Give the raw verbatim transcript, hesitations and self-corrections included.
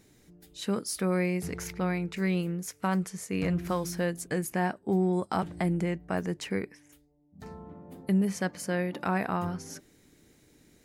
Short stories exploring dreams, fantasy, and falsehoods as they're all upended by the truth. In this episode, I ask,